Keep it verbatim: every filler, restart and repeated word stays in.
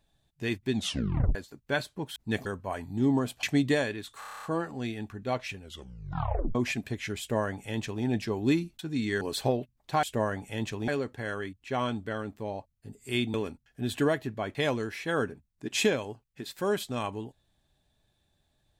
They've been cited as the best books Nicker by numerous. Watch Me Dead is currently in production as a motion picture starring Angelina Jolie to the year, Willis Holt, starring Angelina, Tyler Perry, John Barenthal, and Aidan Gillen, and is directed by Taylor Sheridan. The Chill, his first novel,